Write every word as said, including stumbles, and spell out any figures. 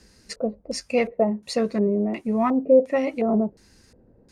kasutas Gefe pseudonüüme Juan Gefe ja Onat.